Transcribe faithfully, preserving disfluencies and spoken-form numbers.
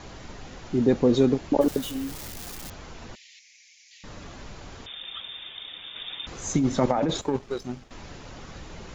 E depois eu dou uma olhadinha. Sim, são vários corpos, né?